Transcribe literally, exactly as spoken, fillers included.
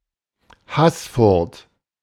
Haßfurt